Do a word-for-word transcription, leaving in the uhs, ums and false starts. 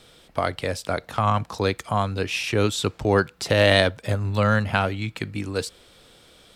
podcast dot com. Click on the show support tab and learn how you could be listed